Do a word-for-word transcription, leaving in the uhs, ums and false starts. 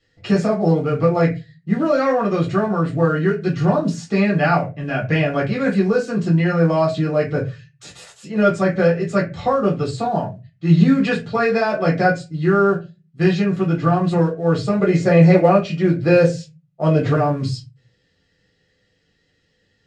kiss up a little bit, but like you really are one of those drummers where you're the drums stand out in that band. Like even if you listen to Nearly Lost You, like the, you know, it's like the, it's like part of the song. Do you just play that? Like that's your vision for the drums, or, or somebody saying, hey, why don't you do this on the drums?